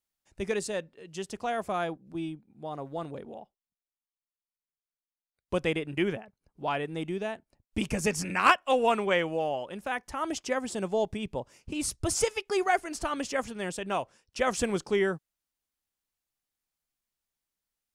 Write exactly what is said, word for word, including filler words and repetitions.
They could have said, just to clarify, we want a one-way wall. But they didn't do that. Why didn't they do that? Because it's not a one-way wall. In fact, Thomas Jefferson, of all people, he specifically referenced Thomas Jefferson there and said, no, Jefferson was clear.